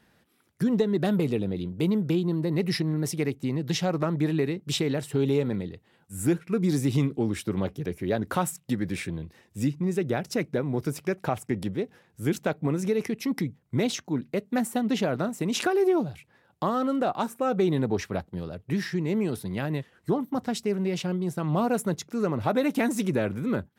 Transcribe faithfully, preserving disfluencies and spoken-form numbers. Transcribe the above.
Gündemi ben belirlemeliyim. Benim beynimde ne düşünülmesi gerektiğini dışarıdan birileri bir şeyler söyleyememeli. Zırhlı bir zihin oluşturmak gerekiyor. Yani kask gibi düşünün. Zihninize gerçekten motosiklet kaskı gibi zırh takmanız gerekiyor. Çünkü meşgul etmezsen dışarıdan seni işgal ediyorlar. Anında asla beynini boş bırakmıyorlar. Düşünemiyorsun. Yani yontma taş devrinde yaşayan bir insan mağarasına çıktığı zaman habere kendisi giderdi değil mi?